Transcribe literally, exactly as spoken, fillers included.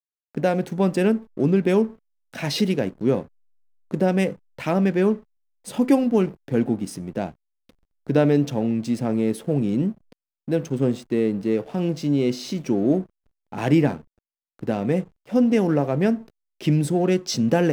그 다음에 두 번째는 오늘 배울 가시리가 있고요. 그 다음에 다음에 배울 서경볼 별곡이 있습니다. 그 다음엔 정지상의 송인, 그 다음 조선시대 이제 황진이의 시조, 아리랑, 그 다음에 현대에 올라가면 김소월의 진달래